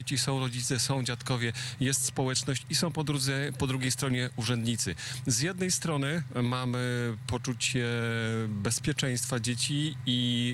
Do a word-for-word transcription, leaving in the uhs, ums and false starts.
Są rodzice, są dziadkowie, jest społeczność i są po, drudze, po drugiej stronie urzędnicy. Z jednej strony mamy poczucie bezpieczeństwa dzieci i